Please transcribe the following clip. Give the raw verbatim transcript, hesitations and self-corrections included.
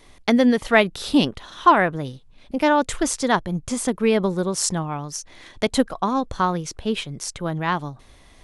And then the thread kinked horribly and got all twisted up in disagreeable little snarls that took all Polly's patience to unravel.